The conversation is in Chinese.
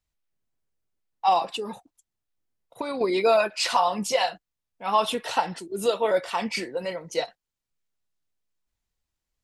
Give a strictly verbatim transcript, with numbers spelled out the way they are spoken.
哦，就是挥舞一个长剑，然后去砍竹子或者砍纸的那种剑。